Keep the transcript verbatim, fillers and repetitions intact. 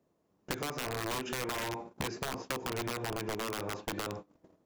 Because I'm a wheelchair-bound, it's not so convenient for me to go to the hospital.